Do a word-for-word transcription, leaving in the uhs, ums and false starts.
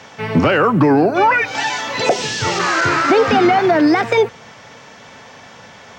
They're great! Think they learned their lesson?